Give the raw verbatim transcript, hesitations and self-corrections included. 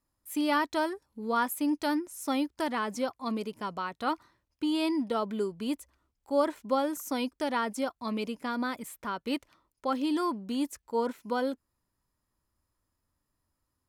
Seattle, Washington, संयुक्त राज्य अमेरिकाबाट पिएनडब्लूबिच कोर्फबल संयुक्त राज्य अमेरिकामा स्थापित पहिलो बिच कोर्फबल